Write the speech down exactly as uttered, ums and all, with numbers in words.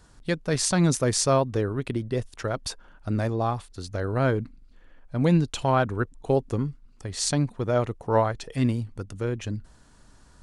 Yet they sang as they sailed their rickety death traps, and they laughed as they rowed. And when the tide rip caught them, they sank without a cry to any but the Virgin.